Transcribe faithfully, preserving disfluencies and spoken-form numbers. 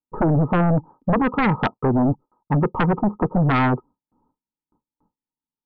between his own middle-class upbringing and the poverty-stricken lives